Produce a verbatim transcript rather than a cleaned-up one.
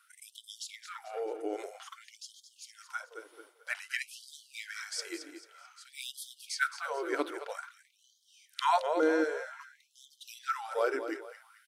og, og momskompensasjon. Det, det, det ligger i, vil jeg si. Så vi har tro på det. At med råvarer bygger